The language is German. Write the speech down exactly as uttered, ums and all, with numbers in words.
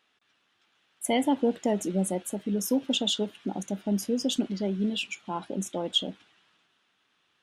Cäsar wirkte als Übersetzer philosophischer Schriften aus der französischen und italienischen Sprache ins Deutsche.